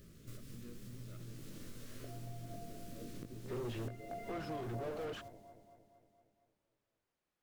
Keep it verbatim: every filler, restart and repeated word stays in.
Entendi. Ô, Júlio, boa tarde.